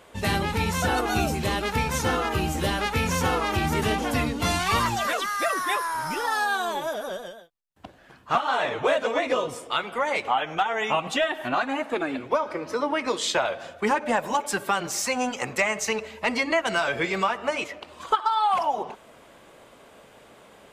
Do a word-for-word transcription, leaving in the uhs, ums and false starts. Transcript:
That'll be so easy, that'll be so easy, that'll be so easy to do. Hi, we're the Wiggles. I'm Greg. I'm Murray. I'm Jeff. And I'm Anthony. And welcome to the Wiggles Show. We hope you have lots of fun singing and dancing, and you never know who you might meet. Ho-ho!